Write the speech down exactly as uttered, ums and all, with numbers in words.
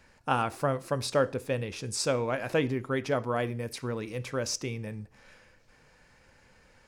uh, from from start to finish. And so I, I thought you did a great job writing it. It's really interesting. And